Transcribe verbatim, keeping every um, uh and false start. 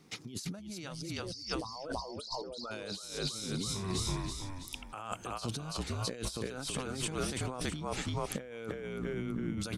Nicméně jazyk a co to, co to, co to člověk překvapí,